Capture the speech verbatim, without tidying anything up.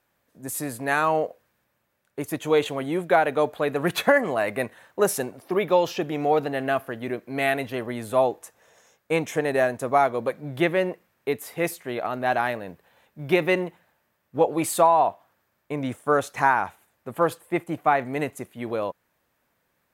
this is now a situation where you've got to go play the return leg. And listen, three goals should be more than enough for you to manage a result in Trinidad and Tobago. But given its history on that island, given what we saw in the first half, the first fifty-five minutes, if you will,